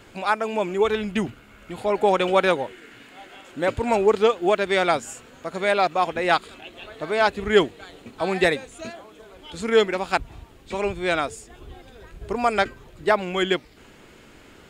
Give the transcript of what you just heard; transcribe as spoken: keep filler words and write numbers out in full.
mu ànd ak moom ñu wooteel diw ñu xool kooku dem wooteel ko mais pour moom warut a woote violence parce que violence baaxul day yàq te violence ci réew amul njariñ te su réew mi dafa xat soxla mu fi violence pour man nag jàmm mooy lépp